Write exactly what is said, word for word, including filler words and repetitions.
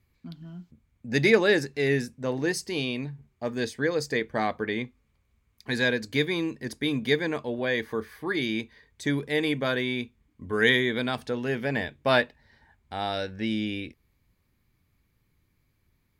Mm-hmm. The deal is, is the listing of this real estate property is that it's giving, it's being given away for free to anybody brave enough to live in it. But uh, the